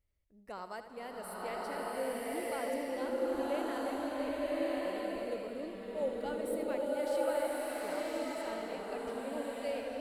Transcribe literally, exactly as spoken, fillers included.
गावातल्या रस्त्याच्या दोन्ही बाजूंना खुले नाले होते. भरभरून ओकावेसे वाटल्याशिवाय त्यातून चालणे कठीण होते.